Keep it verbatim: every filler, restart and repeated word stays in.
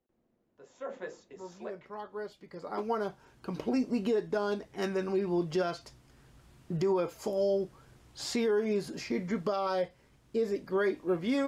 The surface is review slick. In progress because I want to completely get it done, and then we will just do a full series. Should you buy? Is it great? Review.